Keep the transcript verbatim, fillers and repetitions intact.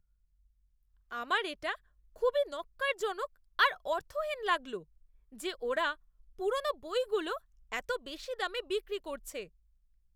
আমার এটা খুবই ন্যক্কারজনক আর অর্থহীন লাগল যে ওরা পুরনো বইগুলো এত বেশি দামে বিক্রি করছে।